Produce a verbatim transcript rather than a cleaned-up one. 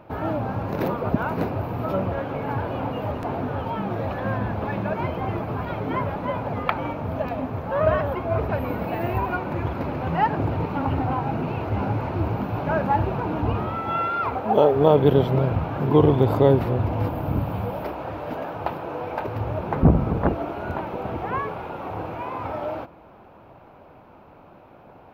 Набережная города Хайфа.